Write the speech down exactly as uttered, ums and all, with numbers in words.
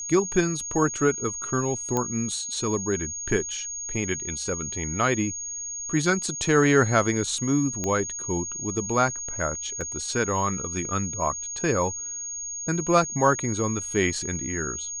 Gilpin's portrait of Colonel Thornton's celebrated Pitch, painted in seventeen ninety, presents a terrier having a smooth white coat with a black patch at the set-on of the undocked tail and black markings on the face and ears.